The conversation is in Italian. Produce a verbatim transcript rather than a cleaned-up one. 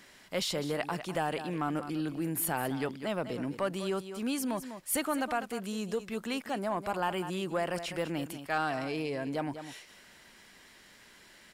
e scegliere a chi dare in mano il guinzaglio. E va bene, un po' di ottimismo. Seconda parte di Doppio Clic, andiamo a parlare di guerra cibernetica e andiamo